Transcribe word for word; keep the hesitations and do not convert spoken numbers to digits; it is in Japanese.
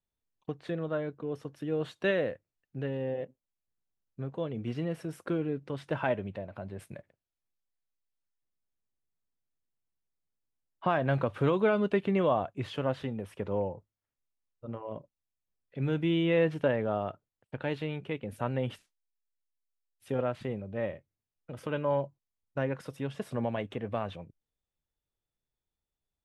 こっちの大学を卒業して、で、向こうにビジネススクールとして入るみたいな感じですね。はい、なんかプログラム的には一緒らしいんですけど、その、エムビーエー 自体が社会人経験さんねん必要らしいので、なんかそれの大学卒業してそのまま行けるバージョン